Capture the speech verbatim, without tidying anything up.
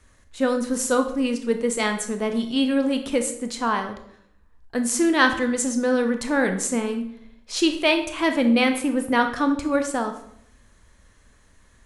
Jones was so pleased with this answer that he eagerly kissed the child, and soon after Missus Miller returned, saying she thanked heaven Nancy was now come to herself.